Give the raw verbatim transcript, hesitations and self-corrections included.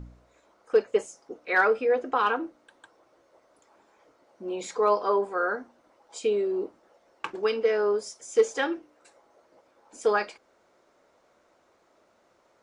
click this arrow here at the bottom, and you scroll over to Windows System, select